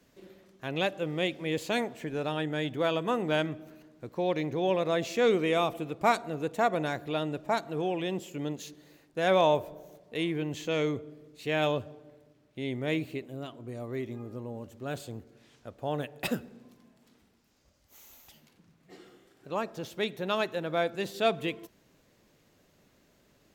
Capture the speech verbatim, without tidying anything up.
And let them make me a sanctuary, that I may dwell among them, according to all that I show thee, after the pattern of the tabernacle and the pattern of all the instruments thereof, even so shall ye make it. And that will be our reading with the Lord's blessing upon it. I'd like to speak tonight then about this subject.